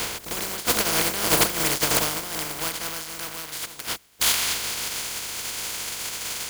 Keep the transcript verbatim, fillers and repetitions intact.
buli musoga alina okunoonyereza kw'amaanyi mu bwajjabazi nga bwa busoga.